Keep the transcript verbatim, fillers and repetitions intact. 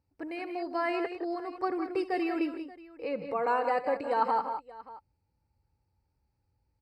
अपने mobile phone उपर उल्टी करी ओड़ी। ए बड़ा गै घटिया हा।